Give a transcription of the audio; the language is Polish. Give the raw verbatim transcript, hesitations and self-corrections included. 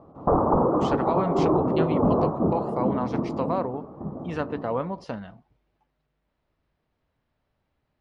"Przerwałem przekupniowi potok pochwał na rzecz towaru i zapytałem o cenę."